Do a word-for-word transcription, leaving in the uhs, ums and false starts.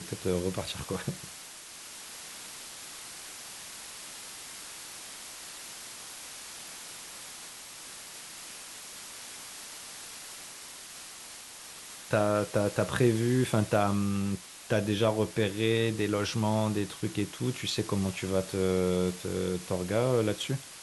en fait, euh, repartir quoi. T'as, t'as, t'as prévu, enfin t'as, hum, t'as déjà repéré des logements, des trucs et tout, tu sais comment tu vas te, te- t'orga euh, là-dessus?